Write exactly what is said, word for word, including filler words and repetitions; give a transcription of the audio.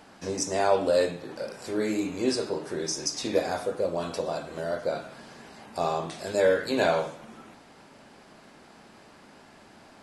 He's now led uh, three musical cruises, two to Africa, one to Latin America. Um, and they're, you know,